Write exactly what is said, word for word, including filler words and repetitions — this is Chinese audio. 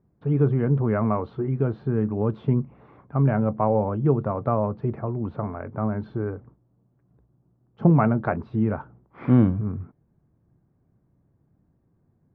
一个是袁土阳老师，一个是罗青，他们两个把我诱导到这条路上来，当然是充满了感激了。嗯嗯。